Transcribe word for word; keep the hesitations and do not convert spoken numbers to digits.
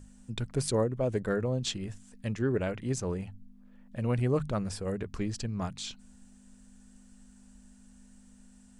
and took the sword by the girdle and sheath, and drew it out easily. And when he looked on the sword, it pleased him much.